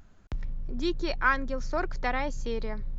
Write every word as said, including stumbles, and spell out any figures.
дикий ангел сорок вторая серия